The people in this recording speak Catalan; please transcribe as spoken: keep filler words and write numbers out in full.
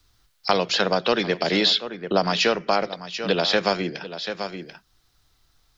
a l'Observatori de París la major part de la seva vida.